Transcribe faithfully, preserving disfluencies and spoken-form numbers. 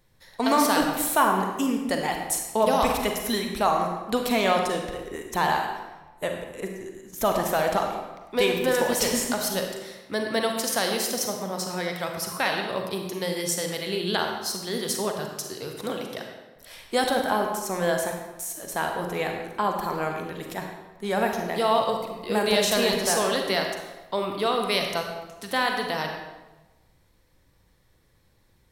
Om någon alltså, uppfann internet och ja. byggt ett flygplan, då kan jag typ här, starta ett företag. Men, det är inte men, precis, absolut. Men, men också så här, just eftersom att man har så höga krav på sig själv och inte nöjer sig med det lilla, så blir det svårt att uppnå lycka. Jag tror att allt som vi har sagt så här, återigen, allt handlar om inre lycka. Det gör verkligen det. Ja, och, och men det jag känner lite sorgligt är att om jag vet att det där, det där